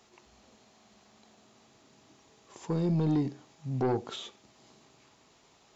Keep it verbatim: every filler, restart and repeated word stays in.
фэмили бокс